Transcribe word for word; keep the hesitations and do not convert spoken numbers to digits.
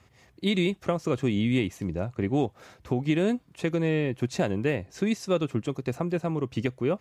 일 위, 프랑스가 조 이 위에 있습니다. 그리고 독일은 최근에 좋지 않은데 스위스와도 졸전 끝에 삼 대 삼으로 비겼고요.